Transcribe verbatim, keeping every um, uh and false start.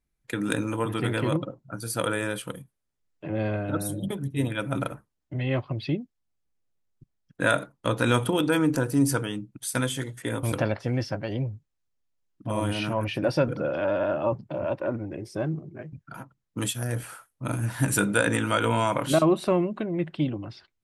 كده لان برضو ميتين كيلو. الاجابه حاسسها قليله شويه. نفس آه الفكره تاني يا جدع، لا. مية وخمسين. لا، هو اللي مكتوب قدامي من ثلاثين ل سبعين، بس انا شاكك فيها من بصراحه. تلاتين ل سبعين. هو اه يعني مش انا هو مش حاسس. الأسد آه أط- أتقل من الإنسان ولا إيه؟ مش عارف. صدقني المعلومه ما لا اعرفش. بص، هو ممكن مية كيلو مثلا.